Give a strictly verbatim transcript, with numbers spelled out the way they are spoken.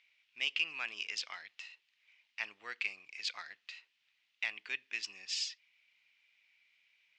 Making money is art, and working is art, and good business